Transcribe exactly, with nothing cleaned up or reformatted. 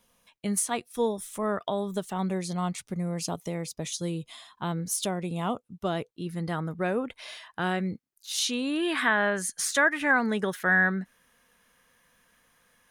insightful for all of the founders and entrepreneurs out there, especially um, starting out, but even down the road. Um, she has started her own legal firm